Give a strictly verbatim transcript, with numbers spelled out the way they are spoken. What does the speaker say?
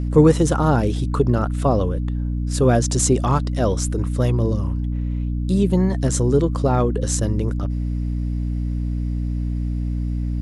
For with his eye he could not follow it, so as to see aught else than flame alone, even as a little cloud ascending up.